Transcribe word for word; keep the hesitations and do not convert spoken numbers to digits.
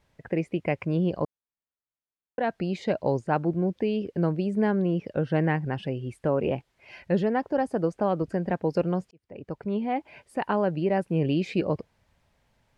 Charakteristika knihy, ktorá píše o zabudnutých, no významných ženách našej histórie. Žena, ktorá sa dostala do centra pozornosti v tejto knihe, sa ale výrazne líši od